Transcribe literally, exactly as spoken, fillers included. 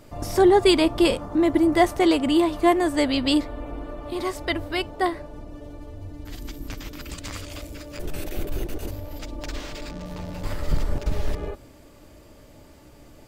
Solo diré que me brindaste alegría y ganas de vivir. Eras perfecta.